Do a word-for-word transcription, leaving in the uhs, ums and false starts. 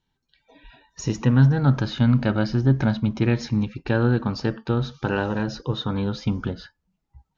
Sistemas de notación capaces de transmitir el significado de conceptos, palabras o sonidos simples.